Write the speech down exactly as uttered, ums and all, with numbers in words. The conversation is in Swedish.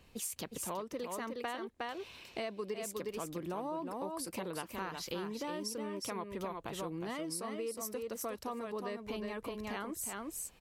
riskkapital till exempel, till exempel. Eh, både riskkapitalbolag och så kallade affärsänglar som kan vara privatpersoner som vill stötta företag med både pengar och kompetens.